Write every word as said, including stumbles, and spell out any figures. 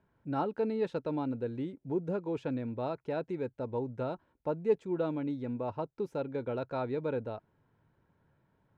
ನಾಲ್ಕನೆಯ ಶತಮಾನದಲ್ಲಿ ಬುದ್ಧಘೋಷನೆಂಬ ಖ್ಯಾತಿವೆತ್ತ ಬೌದ್ಧ ಪದ್ಯಚೂಡಾಮಣಿ ಎಂಬ ಹತ್ತು ಸರ್ಗಗಳ ಕಾವ್ಯ ಬರೆದ.